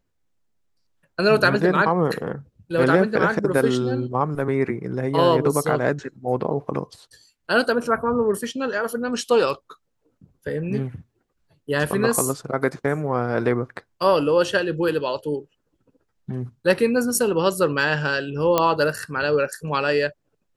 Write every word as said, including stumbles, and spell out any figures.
انا لو اللي اتعاملت هي معاك، المعاملة، لو اللي هي اتعاملت في معاك الآخر ده بروفيشنال. المعاملة ميري، اللي هي اه يا دوبك على قد بالظبط. الموضوع وخلاص. انا لو اتعاملت معاك معامله بروفيشنال اعرف ان انا مش طايقك. فاهمني؟ مم. يعني في استنى ناس، أخلص الحاجة دي فاهم وأقلبك. اه اللي هو شقلب وقلب على طول. مم. لكن الناس مثلا اللي بهزر معاها، اللي هو اقعد ارخم عليها ويرخموا عليا،